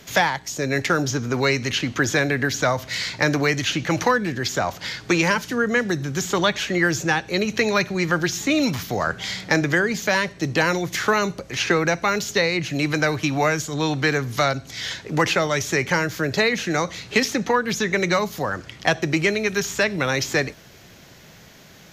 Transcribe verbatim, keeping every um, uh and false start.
facts and in terms of the way that she presented herself and the way that she comported herself. But you have to remember that this election year is not anything like we've ever seen before. And the very fact that Donald Trump showed up on stage, and even though he was a little bit of, uh, what shall I say, confrontational, his supporters are going to go for him. At the beginning of this segment, I said,